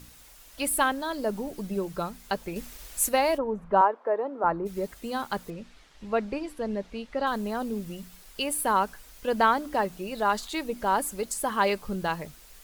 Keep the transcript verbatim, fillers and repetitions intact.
ਕਿਸਾਨਾਂ, ਲਘੂ ਉਦਯੋਗਾਂ ਅਤੇ ਸਵੈ ਰੋਜ਼ਗਾਰ ਕਰਨ ਵਾਲੇ ਵਿਅਕਤੀਆਂ ਅਤੇ ਵੱਡੇ ਸਨਅਤੀ ਘਰਾਣਿਆਂ ਨੂੰ ਵੀ ਇਹ ਸਾਖ ਪ੍ਰਦਾਨ ਕਰਕੇ ਰਾਸ਼ਟਰੀ ਵਿਕਾਸ ਵਿੱਚ ਸਹਾਇਕ ਹੁੰਦਾ ਹੈ।